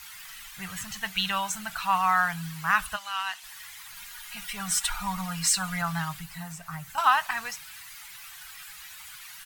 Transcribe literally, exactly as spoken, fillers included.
We listen to the Beatles in the car and laughed a lot. It feels totally surreal now because I thought I was